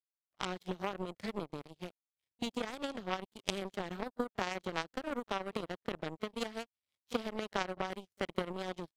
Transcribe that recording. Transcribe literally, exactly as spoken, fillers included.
आज लाहौर में धरने दे रही है। पीटीआई ने लाहौर की अहम चौराहों को टायर जलाकर और रुकावटें रखकर बंद कर दिया है। शहर में कारोबारी सरगर्मियां जो